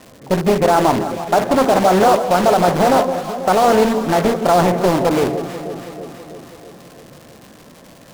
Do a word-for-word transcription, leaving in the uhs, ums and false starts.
కుర్జీ గ్రామం పశ్చిమ కనుమల్లో కొండల మధ్యలో సలోలిన్ నది ప్రవహిస్తూ ఉంటుంది.